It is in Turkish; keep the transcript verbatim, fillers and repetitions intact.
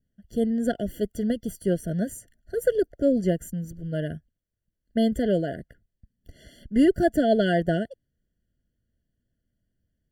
kendinizi affettirmek istiyorsanız hazırlıklı olacaksınız bunlara. Mental olarak. Büyük hatalarda